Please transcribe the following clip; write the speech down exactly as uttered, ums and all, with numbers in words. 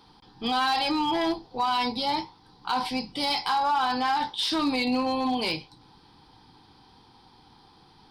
mwarimu wanjye afite abana cumi n'umwe.